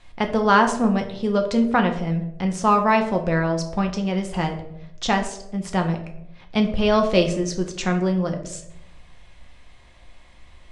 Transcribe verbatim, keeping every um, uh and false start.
At the last moment he looked in front of him and saw rifle barrels pointing at his head, chest, and stomach, and pale faces with trembling lips.